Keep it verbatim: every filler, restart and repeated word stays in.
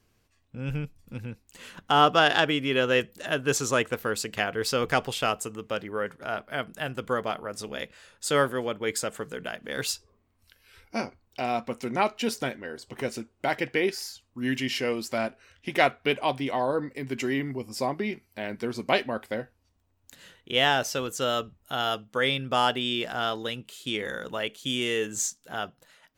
Mm-hmm, mm-hmm. Uh, but I mean, you know, they uh, this is like the first encounter, so a couple shots and the buddy road uh, and the robot runs away. So everyone wakes up from their nightmares. Oh, uh, but they're not just nightmares, because back at base, Ryuji shows that he got bit on the arm in the dream with a zombie, and there's a bite mark there. Yeah, so it's a, a brain body uh, link here. Like he is. Uh,